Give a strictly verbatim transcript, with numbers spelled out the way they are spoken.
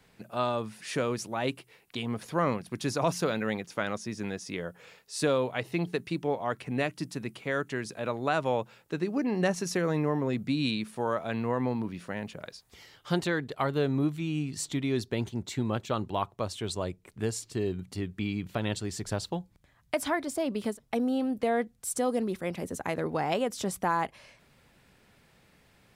of shows like Game of Thrones, which is also entering its final season this year. So I think that people are connected to the characters at a level that they wouldn't necessarily normally be for a normal movie franchise. Hunter, are the movie studios banking too much on blockbusters like this to, to be financially successful? It's hard to say because, I mean, there are still going to be franchises either way. It's just that